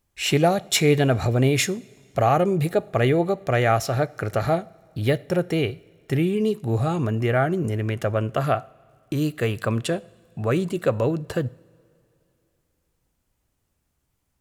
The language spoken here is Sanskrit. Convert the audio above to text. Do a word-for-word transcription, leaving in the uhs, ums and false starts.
शिलाच्छेदनभवनेषु प्रारम्भिकप्रयोगप्रयासः कृतः यत्र ते त्रीणि गुहामन्दिराणि निर्मितवन्तः एकैकं च वैदिकबौद्ध